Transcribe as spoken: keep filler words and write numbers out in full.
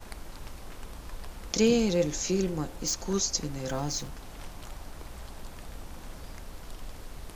трейлер фильма искусственный разум